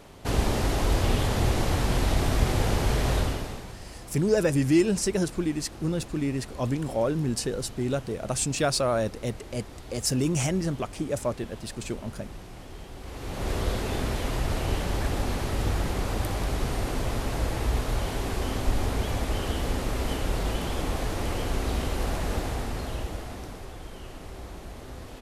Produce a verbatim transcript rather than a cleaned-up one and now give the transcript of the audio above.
Finde ud af, hvad vi vil, sikkerhedspolitisk, udenrigspolitisk, og hvilken rolle militæret spiller der. Og der synes jeg så, at, at, at, at så længe han ligesom blokerer for den der diskussion omkring.